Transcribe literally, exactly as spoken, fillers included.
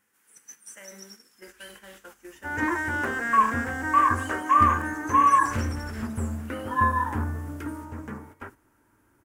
and different kinds of fusion music.